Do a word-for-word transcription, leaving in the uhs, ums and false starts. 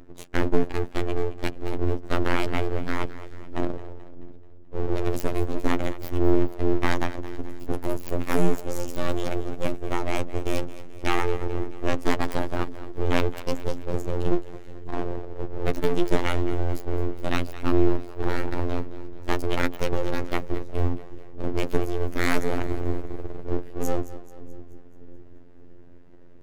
spannend kann, wenn man nicht vorbei hat. Wenn ich so eine Sache finde, aber ich muss schon alles, was ich sage, in der Welt mit ja, wird es aber so langfristig wissen, mit Risikoen vielleicht kommen, aber sollte mir abgeben, wie man sagt, in der intensiven Phase.